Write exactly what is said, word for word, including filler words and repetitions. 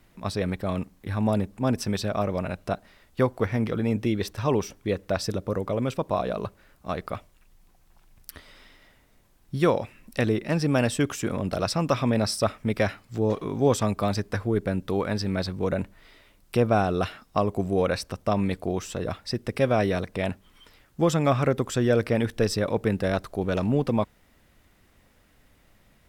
asia, mikä on ihan mainitsemisen arvoinen, että joukkuehenki oli niin tiivistä, että halusi viettää sillä porukalla myös vapaa-ajalla aikaa. Joo, eli ensimmäinen syksy on täällä Santahaminassa, mikä Vuosankaan sitten huipentuu ensimmäisen vuoden keväällä alkuvuodesta tammikuussa, ja sitten kevään jälkeen, Vuosankaan harjoituksen jälkeen yhteisiä opintoja jatkuu vielä muutama